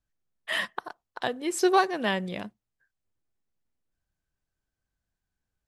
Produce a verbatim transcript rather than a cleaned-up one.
아니, 수박은 아니야.